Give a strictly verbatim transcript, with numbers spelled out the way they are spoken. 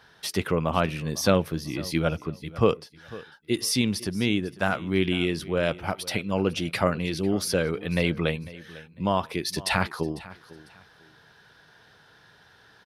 sticker on the hydrogen itself, as you, as you eloquently put. It seems to me that that really is where perhaps technology currently is also enabling markets to tackle